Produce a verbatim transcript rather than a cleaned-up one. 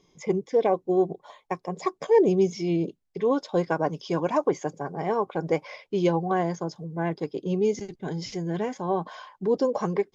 젠틀하고 약간 착한 이미지로 저희가 많이 기억을 하고 있었잖아요. 그런데 이 영화에서 정말 되게 이미지 변신을 해서 모든 관객